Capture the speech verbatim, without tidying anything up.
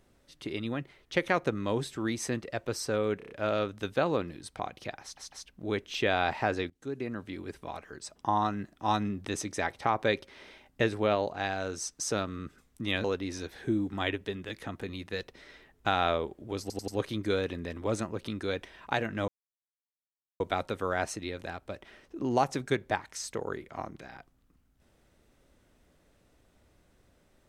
to anyone, check out the most recent episode of the Velo News podcast, which uh, has a good interview with Wouters on on this exact topic, as well as some, you know, abilities of who might have been the company that uh, was looking good and then wasn't looking good. I don't know about the veracity of that, but lots of good backstory on that.